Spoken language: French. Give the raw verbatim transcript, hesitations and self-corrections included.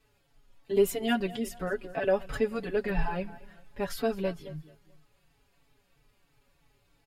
Les seigneurs de Gisborg, alors prévôts de Logelheim, perçoivent Ladine.